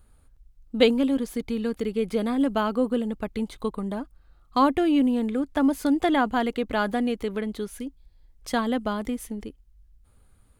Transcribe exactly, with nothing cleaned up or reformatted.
బెంగళూరు సిటీలో తిరిగే జనాల బాగోగులను పట్టించుకోకుండా ఆటో యూనియన్లు తమ సొంత లాభాలకే ప్రాధాన్యత ఇవ్వడం చూసి చాలా బాధేసింది.